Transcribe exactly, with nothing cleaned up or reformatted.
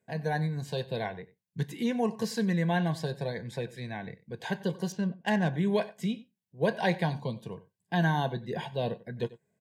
قدرانين نسيطر عليه. بتقيموا القسم اللي ما لنا مسيطر مسيطرين عليه. بتحط القسم أنا بوقتي what I can control. أنا بدي أحضر الدكتور